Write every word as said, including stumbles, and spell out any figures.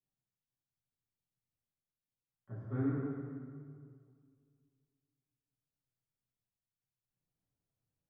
اسبانيا.